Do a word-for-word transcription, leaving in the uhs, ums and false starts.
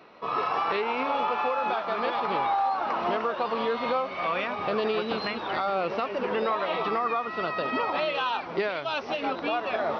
He was the quarterback at Michigan. Remember a couple years ago? Oh yeah. And then he, he's uh, something to Denard, Denard Robertson, I think. Hey, uh, yeah. Say you'll be there.